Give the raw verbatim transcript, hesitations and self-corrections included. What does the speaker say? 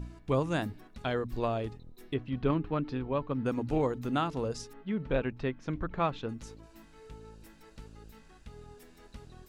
"Well then," I replied, "if you don't want to welcome them aboard the Nautilus, you'd better take some precautions."